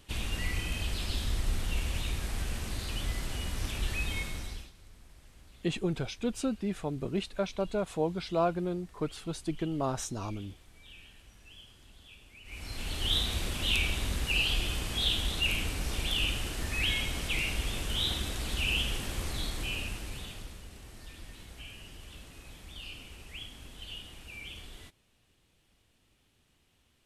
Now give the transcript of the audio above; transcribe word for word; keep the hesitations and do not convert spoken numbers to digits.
Ich unterstütze die vom Berichterstatter vorgeschlagenen kurzfristigen Maßnahmen.